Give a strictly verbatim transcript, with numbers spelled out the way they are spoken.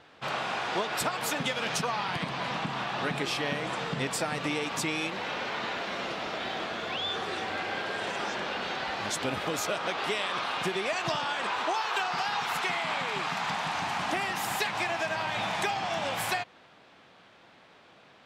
Will Thompson give it a try? Ricochet inside the eighteen. Espinosa again to the end line. Wondolowski! His second of the night. Goal!